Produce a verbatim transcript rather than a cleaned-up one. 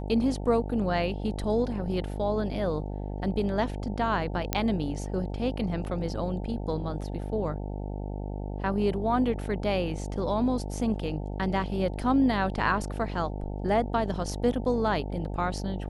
In his broken way, he told how he had fallen ill and been left to die by enemies who had taken him from his own people months before. How he had wandered for days till almost sinking, and that he had come now to ask for help, led by the hospitable light in the parsonage